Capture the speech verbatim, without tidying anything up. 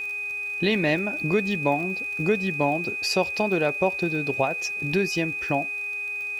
Les Mêmes, Gaudiband, Gaudiband, sortant de la porte de droite, deuxième plan.